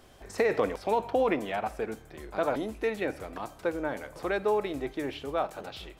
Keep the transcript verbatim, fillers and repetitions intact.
生徒にその通りにやらせるっていう、だからインテリジェンスが全くないのよ。それ通りにできる人が正しい。